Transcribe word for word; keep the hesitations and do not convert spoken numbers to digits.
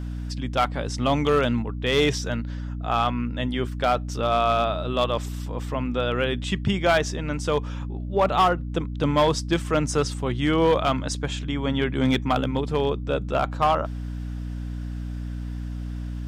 Dhaka is longer and more days, and um, and you've got uh, a lot of from the Rally G P guys in, and so what are the, the most differences for you, um, especially when you're doing it Malemoto, the Dakar?